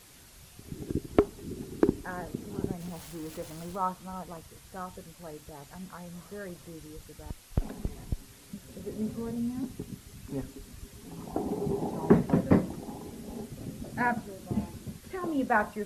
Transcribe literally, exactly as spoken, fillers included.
Uh, what I have to do this differently. Ross and I would like to stop it and play it back. I'm, I'm very dubious about it. Is it recording now? Yeah. Uh, tell me about your